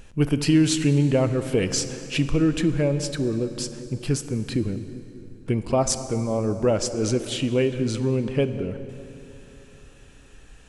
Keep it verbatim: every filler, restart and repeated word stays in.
With the tears streaming down her face, she put her two hands to her lips and kissed them to him, then clasped them on her breast as if she laid his ruined head there.